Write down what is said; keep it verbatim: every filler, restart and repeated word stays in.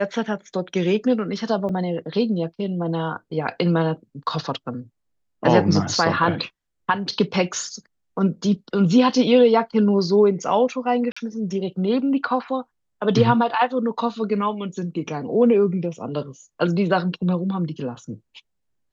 Derzeit hat es dort geregnet und ich hatte aber meine Regenjacke in meiner, ja, in meiner Koffer drin. Also wir Oh, hatten so nice, zwei okay. Hand, Handgepäcks und die, und sie hatte ihre Jacke nur so ins Auto reingeschmissen, direkt neben die Koffer. Aber die haben Mhm. halt einfach nur Koffer genommen und sind gegangen, ohne irgendwas anderes. Also die Sachen drumherum haben die gelassen.